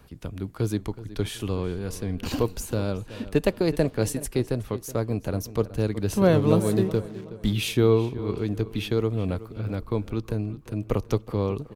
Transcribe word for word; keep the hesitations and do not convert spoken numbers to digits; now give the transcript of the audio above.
tam důkazy, pokud to šlo, já jsem jim to popsal. To je takový ten klasický ten Volkswagen Transporter, kde se rovnou, oni to píšou, oni to píšou rovnou na, na komplu, ten, ten protokol.